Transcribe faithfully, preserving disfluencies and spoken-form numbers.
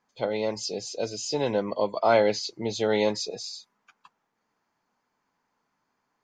pariensis as a synonym of Iris missouriensis.